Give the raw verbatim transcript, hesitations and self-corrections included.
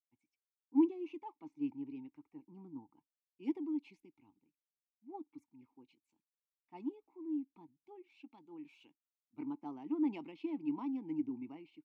тратить. У меня их и так в последнее время как-то немного, и это было чистой правдой. В отпуск мне хочется. Каникулы подольше-подольше, бормотала Алена, не обращая внимания на недоумевающих